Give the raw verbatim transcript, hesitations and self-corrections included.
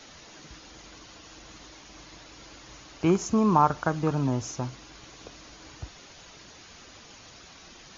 песни марка бернеса.